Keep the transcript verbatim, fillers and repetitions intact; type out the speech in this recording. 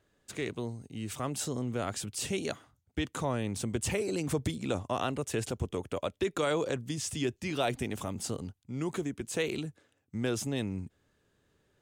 Skabet i fremtiden vil acceptere bitcoin som betaling for biler og andre Tesla-produkter. Og det gør jo, at vi stiger direkte ind i fremtiden. Nu kan vi betale med sådan en